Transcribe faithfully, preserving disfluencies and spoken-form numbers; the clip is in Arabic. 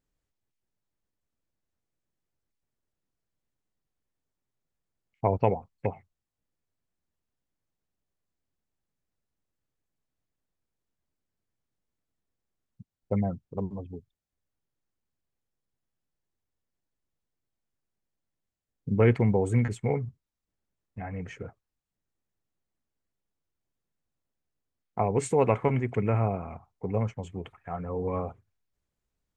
اه طبعا صح. تمام، كلام مظبوط. دايت ومبوظين جسمهم؟ يعني إيه؟ مش فاهم. اه بص، هو الارقام دي كلها كلها مش مظبوطه. يعني هو